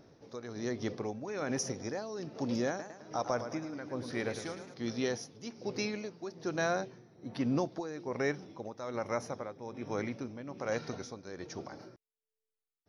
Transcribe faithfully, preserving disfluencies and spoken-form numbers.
Hoy día que promuevan ese grado de impunidad a partir de una consideración que hoy día es discutible, cuestionada y que no puede correr como tabla rasa para todo tipo de delitos y menos para estos que son de derecho humano.